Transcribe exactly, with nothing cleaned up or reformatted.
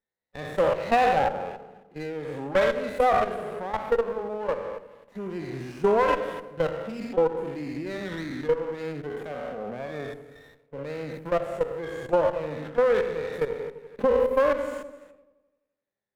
And so Haggai is raised up as the prophet of the Lord to exhort the people to begin rebuilding the temple. That is the main thrust of this book, an encouragement to put first